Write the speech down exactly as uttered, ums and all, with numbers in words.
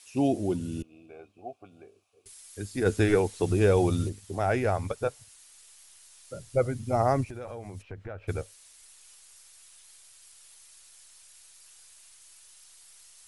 السوق والظروف ال- السياسيه والاقتصاديه والاجتماعيه عامه ما بتدعمش ده او ما بتشجعش ده.